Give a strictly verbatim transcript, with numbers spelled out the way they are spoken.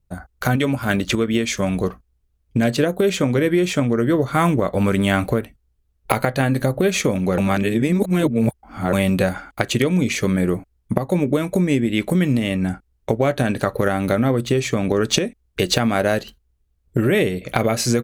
kandi omuhandiki w'ebyeshongoro. Nakira kweshongora ebyeshongoro by'obuhangwa omu Runyankore. Akatandika kweshongora omwana ebimwe gumwe mwenda akiri omu ishomero mpaka omu gw'enkumi ibiri ikumi n'ena obwatandika kurangana abo kyeshongoro kye ekyamarari. Ray abasize